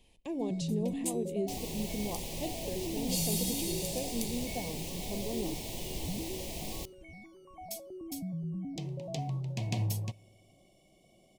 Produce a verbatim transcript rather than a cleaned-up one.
I want to know how it is that you can walk headfirst down the front of the tree without losing your balance and tumbling off.